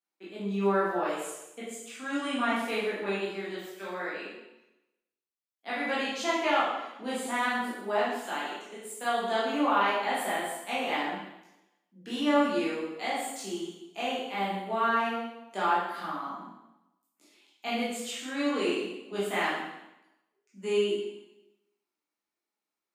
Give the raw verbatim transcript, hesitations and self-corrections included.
In your voice. It's truly my favorite way to hear the story. Everybody check out Wissam's website. It's spelled W I S S A M B O U S T A N Y dot com. And it's truly, Wissam, the